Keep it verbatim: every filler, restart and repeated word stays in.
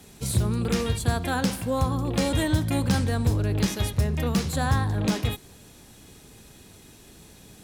Son bruciata al fuoco del tuo grande amore che si è spento già, ma che